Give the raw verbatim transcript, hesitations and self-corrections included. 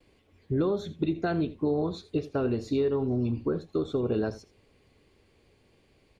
Los británicos establecieron un impuesto sobre las